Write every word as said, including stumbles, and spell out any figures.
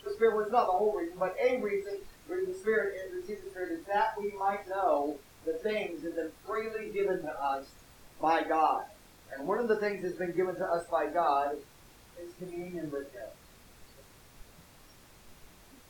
The Spirit was not the whole reason, but a reason for the Spirit is receive the Spirit is that we might know the things that have been freely given to us by God. And one of the things that's been given to us by God is communion with Him.